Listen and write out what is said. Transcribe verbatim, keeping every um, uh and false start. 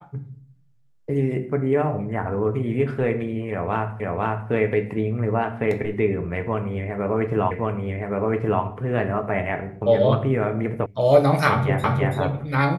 เออพอดีว่าผมอยากรู้ว่าพี่พี่เคยมีแบบว่าแบบว่าเคยไปดริ้งหรือว่าเคยไปดื่มในพวกนี้ไหมครับแบบว่าไปฉลองพวกนี้ไหมครับแบบว่าไปฉลองเพื่อนหรือว่าไปเนี่ยผมอ๋ออยากรู้ว่าพี่ว่ามีประสบอ๋อน้องถามอย่างเงี้ยอผมถามย่างเงี้ยครับถูกคนน้อง